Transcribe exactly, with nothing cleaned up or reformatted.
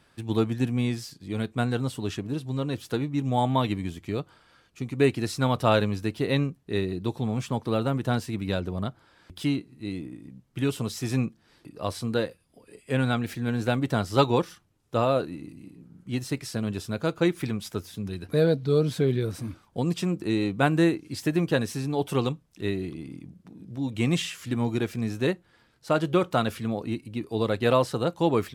Biz bulabilir miyiz? Yönetmenlere nasıl ulaşabiliriz? Bunların hepsi tabii bir muamma gibi gözüküyor. Çünkü belki de sinema tarihimizdeki en e, dokunulmamış noktalardan bir tanesi gibi geldi bana. Ki e, biliyorsunuz sizin aslında en önemli filmlerinizden bir tanesi Zagor. Daha yedi sekiz sene öncesine kadar kayıp film statüsündeydi. Evet, doğru söylüyorsun. Onun için e, ben de istedim ki hani sizinle oturalım. E, bu geniş filmografinizde sadece dört tane film olarak yer alsa da kovboy